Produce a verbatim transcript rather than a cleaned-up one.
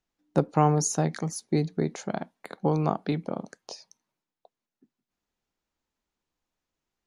The promised cycle speedway track will not be built.